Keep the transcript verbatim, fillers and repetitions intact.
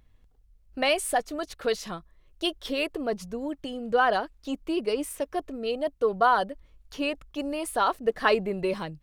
ਮੈਂ ਸੱਚਮੁੱਚ ਖੁਸ਼ ਹਾਂ ਕਿ ਖੇਤ ਮਜ਼ਦੂਰ ਟੀਮ ਦੁਆਰਾ ਕੀਤੀ ਗਈ ਸਖ਼ਤ ਮਿਹਨਤ ਤੋਂ ਬਾਅਦ ਖੇਤ ਕਿੰਨੇ ਸਾਫ਼ ਦਿਖਾਈ ਦਿੰਦੇ ਹਨ।